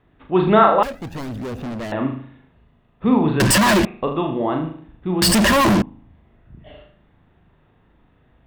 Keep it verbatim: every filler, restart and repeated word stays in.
was not like the transgression of Adam, who was a type of the one who was to come.